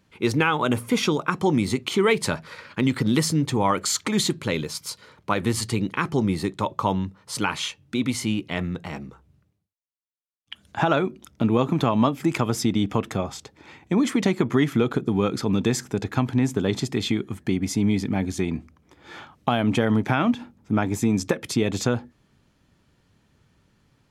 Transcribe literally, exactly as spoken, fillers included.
is now an official Apple Music curator, and you can listen to our exclusive playlists by visiting applemusic.com slash bbcmm. Hello, and welcome to our monthly Cover C D podcast, in which we take a brief look at the works on the disc that accompanies the latest issue of B B C Music magazine. I am Jeremy Pound, the magazine's deputy editor.